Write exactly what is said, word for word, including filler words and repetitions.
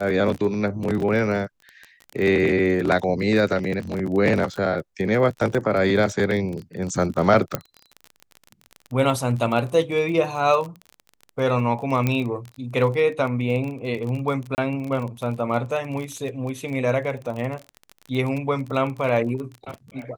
la vida nocturna es muy buena, eh, la comida también es muy buena, o sea, tiene bastante para ir a hacer en, en Santa Marta. Bueno, a Santa Marta yo he viajado, pero no como amigo. Y creo que también eh, es un buen plan. Bueno, Santa Marta es muy, se- muy similar a Cartagena y es un buen plan para ir y, pa-